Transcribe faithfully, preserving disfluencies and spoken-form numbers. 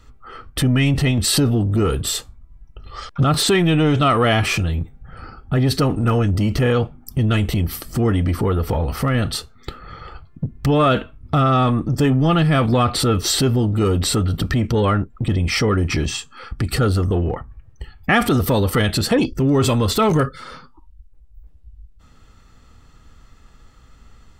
to maintain civil goods. I'm not saying that there's not rationing. I just don't know in detail in nineteen forty, before the fall of France. But um, they want to have lots of civil goods so that the people aren't getting shortages because of the war. After the fall of France is, hey, the war is almost over.